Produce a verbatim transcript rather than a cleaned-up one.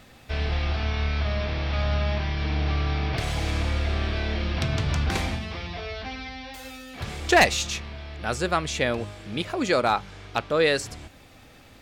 Cześć! Nazywam się Michał Ziora, a to jest